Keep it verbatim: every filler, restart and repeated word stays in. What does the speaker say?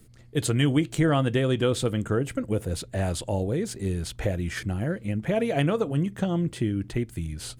It's a new week here on the Daily Dose of Encouragement. With us, as always, is Patty Schneier. And Patty, I know that when you come to tape these